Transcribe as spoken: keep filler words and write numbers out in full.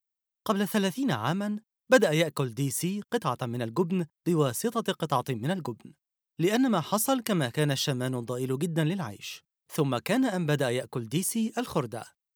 قبل ثلاثين عاماً بدأ يأكل دي سي قطعة من الجبن بواسطة قطعة من الجبن، لأن ما حصل كما كان الشمان ضئيل جداً للعيش. ثم كان أن بدأ يأكل دي سي الخردة،